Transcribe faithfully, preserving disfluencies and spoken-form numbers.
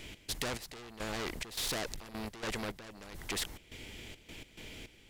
devastated, and I just sat on the edge of my bed and I just